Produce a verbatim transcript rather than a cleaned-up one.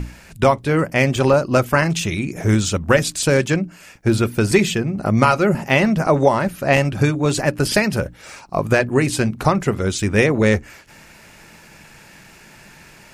Doctor Angela LaFranchi, who's a breast surgeon, who's a physician, a mother and a wife, and who was at the centre of that recent controversy there where